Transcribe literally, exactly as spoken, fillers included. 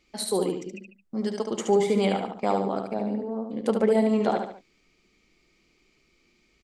सो रही थी, मुझे तो कुछ होश ही नहीं रहा क्या हुआ क्या नहीं हुआ, मुझे तो बढ़िया नींद आ रही।